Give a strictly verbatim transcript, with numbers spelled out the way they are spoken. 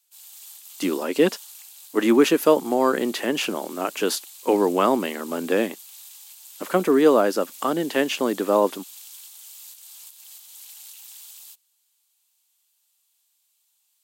Do you like it? Or do you wish it felt more intentional, not just overwhelming or mundane? I've come to realize I've unintentionally developed